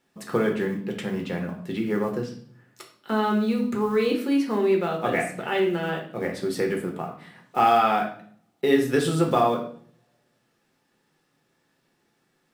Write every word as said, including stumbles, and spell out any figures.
Dakota Attorney General. Did you hear about this? Um, you briefly told me about this, okay. but I did not. Okay, so we saved it for the pod. Uh, is this was about